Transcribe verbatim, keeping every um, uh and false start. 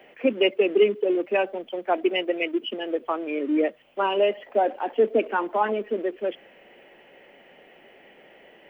cât de febrin se lucrează într-un cabinet de medicină de familie, mai ales că aceste campanii se desfășoară